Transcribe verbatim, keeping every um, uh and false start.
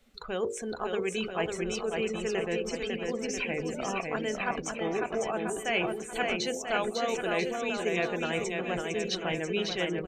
Quilts and other relief items were being delivered to people whose homes are uninhabitable or unsafe. Temperatures fell well below freezing overnight in the western China region.